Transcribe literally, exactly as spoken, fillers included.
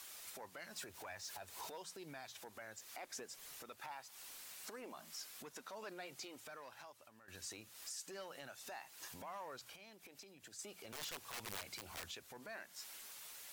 forbearance requests have closely matched forbearance exits for the past three months. With the COVID nineteen federal health emergency still in effect, borrowers can continue to seek initial COVID nineteen hardship forbearance.